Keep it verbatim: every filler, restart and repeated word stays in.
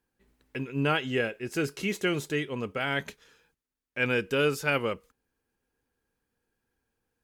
And not yet. It says Keystone State on the back, and it does have a